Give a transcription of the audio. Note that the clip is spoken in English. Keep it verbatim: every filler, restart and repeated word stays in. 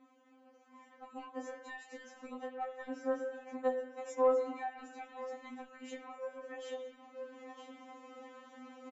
The suggestions proven references exposing and external integration of the profession.